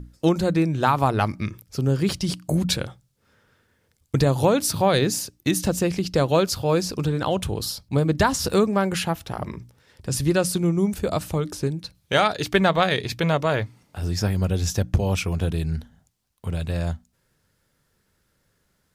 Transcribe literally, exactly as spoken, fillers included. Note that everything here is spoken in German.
unter den Lavalampen. So eine richtig gute. Und der Rolls-Royce ist tatsächlich der Rolls-Royce unter den Autos. Und wenn wir das irgendwann geschafft haben, dass wir das Synonym für Erfolg sind. Ja, ich bin dabei, ich bin dabei. Also ich sage immer, das ist der Porsche unter den, oder der